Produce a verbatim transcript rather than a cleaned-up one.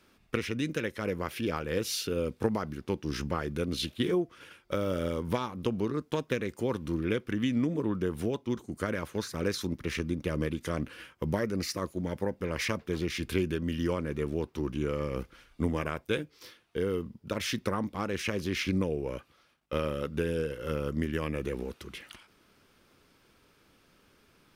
președintele care va fi ales, probabil totuși Biden, zic eu, va dobărî toate recordurile privind numărul de voturi cu care a fost ales un președinte american. Biden stă acum aproape la șaptezeci și trei de milioane de voturi numărate, dar și Trump are șaizeci și nouă de milioane de voturi.